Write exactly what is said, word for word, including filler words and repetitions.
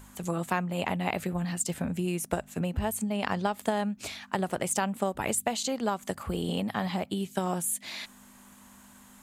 the royal family. I know everyone has different views, but for me personally, I love them. I love what they stand for, but I especially love the Queen and her ethos.